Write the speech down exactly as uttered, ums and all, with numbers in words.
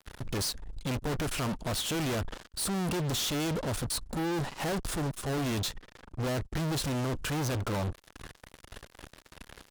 It was imported from Australia, soon gave the shade of its cool, healthful foliage where previously no trees had grown.